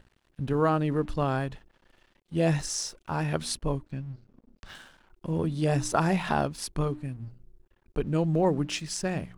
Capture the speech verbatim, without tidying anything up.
And Dorani replied, "Yes, I have spoken. Oh, yes, I have spoken." But no more would she say.